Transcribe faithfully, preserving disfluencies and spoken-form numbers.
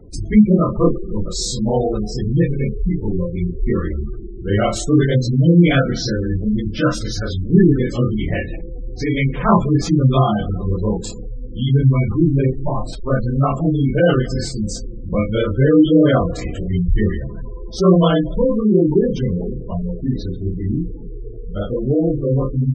Speaking of hope of a small and significant people-loving Imperium, they have stood against many adversaries when injustice has reared its ugly head, saving countless human lives in the revolt, even when who they fought threatened not only their existence, but their very loyalty to the Imperium. So my totally original final thesis would be that the roles of what the